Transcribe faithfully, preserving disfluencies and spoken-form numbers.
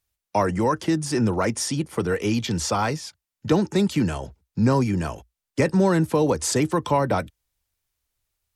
Are your kids in the right seat for their age and size? Don't think you know. Know you know. Get more info at safer car dot com.